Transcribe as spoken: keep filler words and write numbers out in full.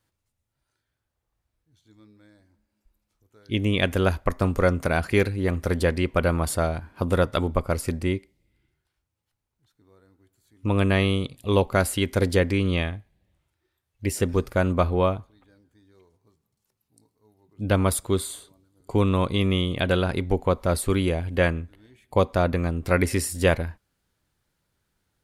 Ini adalah pertempuran terakhir yang terjadi pada masa Hadrat Abu Bakar Siddiq. Mengenai lokasi terjadinya, disebutkan bahwa Damaskus kuno ini adalah ibu kota Suriah dan kota dengan tradisi sejarah.